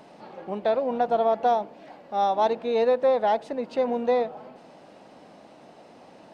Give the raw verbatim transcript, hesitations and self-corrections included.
ఉంటారు. ఉన్న తర్వాత వారికి ఏదైతే వ్యాక్సిన్ ఇచ్చే ముందే